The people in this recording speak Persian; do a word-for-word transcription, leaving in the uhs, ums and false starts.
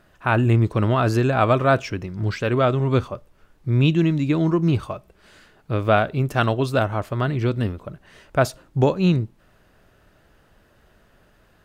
حل نمیکنه، ما از ذیل اول رد شدیم، مشتری باید اون رو بخواد، میدونیم دیگه اون رو میخواد و این تناقض در حرف من ایجاد نمیکنه. پس با این